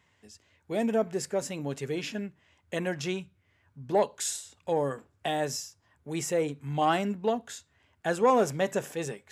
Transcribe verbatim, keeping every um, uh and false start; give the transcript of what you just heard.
We ended up discussing motivation, energy, blocks, or as we say, mind blocks, as well as metaphysics.